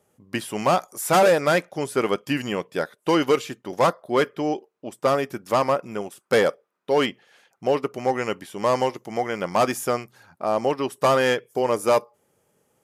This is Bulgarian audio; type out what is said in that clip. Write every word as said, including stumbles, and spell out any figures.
Бисума Саре е най-консервативният от тях. Той върши това, което останалите двама не успеят. Той може да помогне на Бисума, може да помогне на Мадисън, може да остане по-назад